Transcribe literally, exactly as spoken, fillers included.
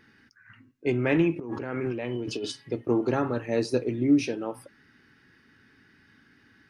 In many programming languages, the programmer has the illusion of